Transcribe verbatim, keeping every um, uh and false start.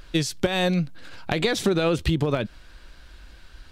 It's been, I guess for those people that